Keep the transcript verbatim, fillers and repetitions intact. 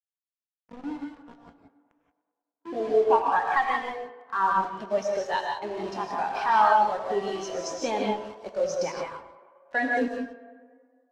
When we talk about heaven, um, the voice goes up. And when we talk about hell or Hades or sin, it goes down. For instance,